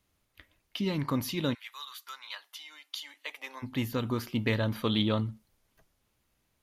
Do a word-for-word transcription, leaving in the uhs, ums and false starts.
Kiajn konsilojn vi volus doni al tiuj, kiuj ekde nun prizorgos Liberan Folion?